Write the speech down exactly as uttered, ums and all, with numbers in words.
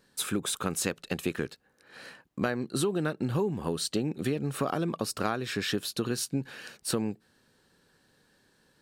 Flugskonzept entwickelt. Beim sogenannten Home Hosting werden vor allem australische Schiffstouristen zum